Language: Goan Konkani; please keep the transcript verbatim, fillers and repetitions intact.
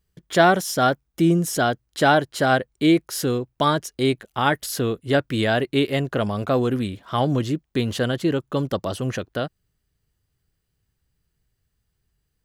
चार सात तीन सात चार चार एक स पांच एक आठ स ह्या पी.आर.ए.एन. क्रमांका वरवीं हांव म्हजी पेन्शनाची रक्कम तपासूंक शकतां ?